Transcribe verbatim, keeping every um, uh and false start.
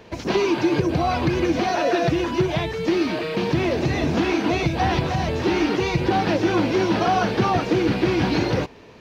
X D, do you want me to yell it? D D X D, D D X D, coming to you on your T V.